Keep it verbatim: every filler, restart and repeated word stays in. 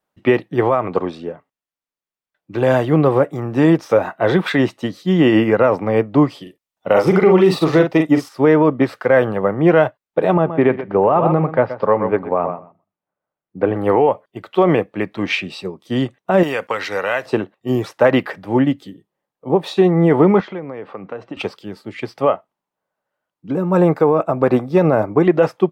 Теперь и вам, друзья. Для юного индейца ожившие стихии и разные духи разыгрывали сюжеты из своего бескрайнего мира прямо перед главным костром вигвама. Для него и Ктоми плетущий селки, Айя пожиратель и старик двуликий вовсе не вымышленные фантастические существа. Для маленького аборигена были доступны